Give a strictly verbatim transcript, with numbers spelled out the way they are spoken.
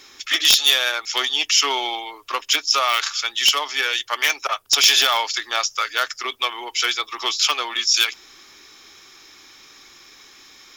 w Piliźnie, w Wojniczu, Probczycach, w Sędziszowie i pamięta, co się działo w tych miastach, jak trudno było przejść na drugą stronę ulicy, jak